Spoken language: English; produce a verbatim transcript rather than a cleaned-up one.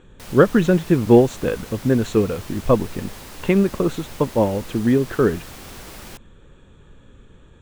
Representative Volstead of Minnesota, Republican, came the closest of all to real courage.